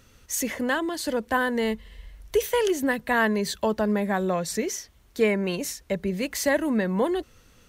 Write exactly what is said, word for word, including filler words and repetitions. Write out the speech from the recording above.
Συχνά μας ρωτάνε «Τι θέλεις να κάνεις όταν μεγαλώσεις?» Και εμείς, επειδή ξέρουμε μόνο